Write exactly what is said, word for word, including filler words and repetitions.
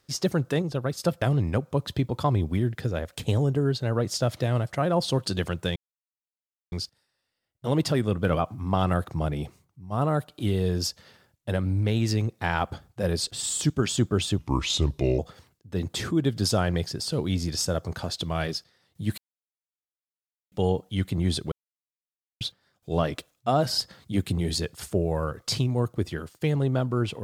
these different things. I write stuff down in notebooks. People call me weird because I have calendars and I write stuff down. I've tried all sorts of different things. Now, let me tell you a little bit about Monarch Money. Monarch is an amazing app that is super, super, super simple. The intuitive design makes it so easy to set up and customize. You can, you can use it with like us. You can use it for teamwork with your family members or